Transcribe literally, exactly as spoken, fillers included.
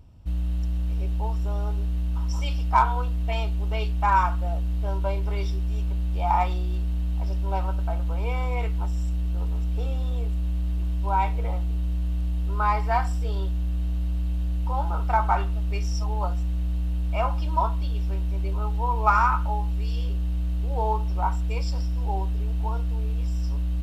repousando. Se ficar muito tempo deitada, também prejudica, porque aí a gente não levanta para ir no banheiro, começa a sentir dor nos rins, o ar é grande. Mas assim, como eu trabalho com pessoas, é o que motiva, entendeu? Eu vou lá ouvir o outro, as queixas do outro, enquanto isso